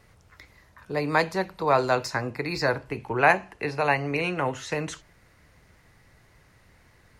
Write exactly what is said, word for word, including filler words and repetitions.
La imatge actual del Sant Crist articulat és de l'any mil nou-cents quaranta.